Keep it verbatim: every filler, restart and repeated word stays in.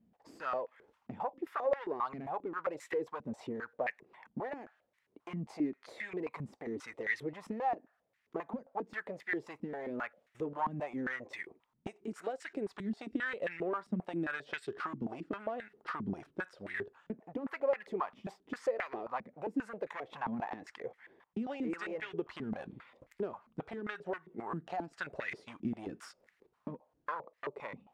So I hope you follow along, and I hope everybody stays with us here. But we're not into too many conspiracy theories. We're just not, like, what, what's your conspiracy theory, like, the one that you're into? It, it's less a conspiracy theory and more something that is just a true belief of mine. True belief. That's weird. Don't think about it too much. Just just say it out loud. Like, this isn't the question I want to ask you. Aliens Alien. didn't build the pyramid. No, the pyramids were, were cast in place, you idiots. Oh, oh, okay.